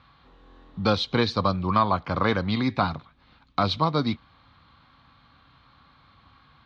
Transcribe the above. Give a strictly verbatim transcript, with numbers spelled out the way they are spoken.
Després d'abandonar la carrera militar, es va dedicar